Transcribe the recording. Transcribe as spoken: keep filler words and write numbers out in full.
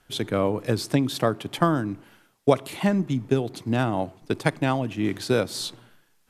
ago, as things start to turn, what can be built now, the technology exists.